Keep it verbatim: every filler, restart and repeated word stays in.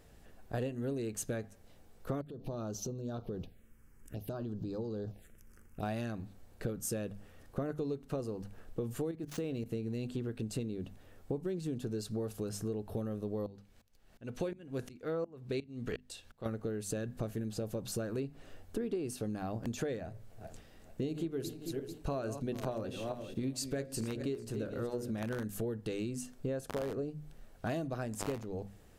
I didn't really expect... Crocker paused, suddenly awkward. I thought you would be older. I am, Coates said. Chronicle looked puzzled, but before he could say anything, the innkeeper continued. What brings you into this worthless little corner of the world? An appointment with the Earl of Baden-Britt, Chronicler said, puffing himself up slightly. Three days from now, in Treya. The innkeeper paused mid-polish. Do you expect to make it to the Earl's manor in four days? He asked quietly. I am behind schedule.